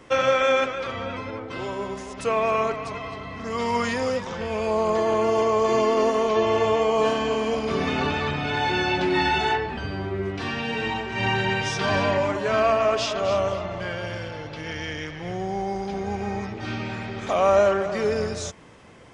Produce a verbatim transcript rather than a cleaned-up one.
افتاد روی خاک، سایه‌شم نمیمون هرگز.